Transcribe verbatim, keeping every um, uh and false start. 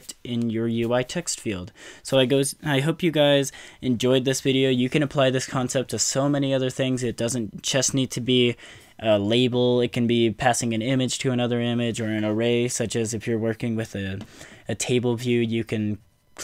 in your U I text field. So I goes I hope you guys enjoyed this video. You can apply this concept to so many other things. It doesn't just need to be a label. It can be passing an image to another image or an array, such as if you're working with a, a table view, you can